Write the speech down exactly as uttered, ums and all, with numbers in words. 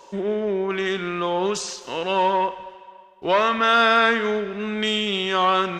للعسرى وما يغني عنه